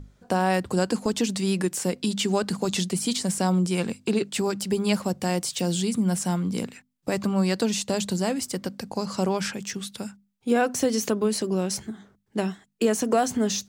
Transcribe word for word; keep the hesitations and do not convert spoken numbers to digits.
куда ты хочешь двигаться и чего ты хочешь достичь на самом деле, или чего тебе не хватает сейчас в жизни на самом деле. Поэтому я тоже считаю, что зависть — это такое хорошее чувство. Я, кстати, с тобой согласна. Да. Я согласна, что